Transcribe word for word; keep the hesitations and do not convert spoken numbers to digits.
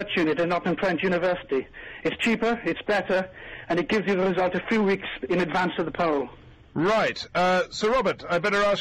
unit and not in Trent University. It's cheaper, it's better, and it gives you the result a few weeks in advance of the poll. Right. Uh, Sir Robert, I better ask